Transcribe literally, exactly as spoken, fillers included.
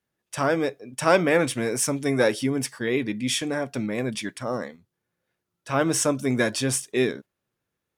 Time time management is something that humans created. You shouldn't have to manage your time. Time is something that just is.